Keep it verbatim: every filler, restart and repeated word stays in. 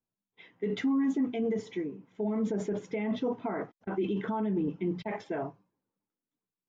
The tourism industry forms a substantial part of the economy in Texel.